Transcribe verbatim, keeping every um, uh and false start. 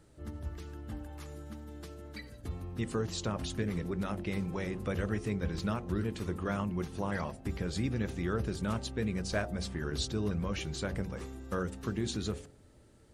If Earth stopped spinning, it would not gain weight, but everything that is not rooted to the ground would fly off, because even if the Earth is not spinning, its atmosphere is still in motion. Secondly, Earth produces a